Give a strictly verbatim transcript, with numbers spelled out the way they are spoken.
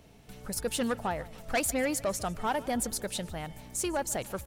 Prescription required. Price varies based on product and subscription plan. See website for